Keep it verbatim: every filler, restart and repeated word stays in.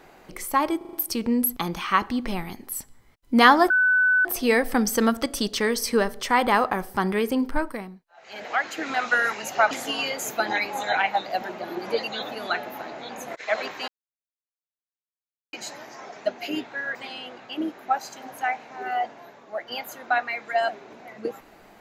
excited students, and happy parents. Now let's hear from some of the teachers who have tried out our fundraising program. And Art to Remember was probably the easiest fundraiser I have ever done. It didn't even feel like a fundraiser. Everything, the paper thing, any questions I had were answered by my rep with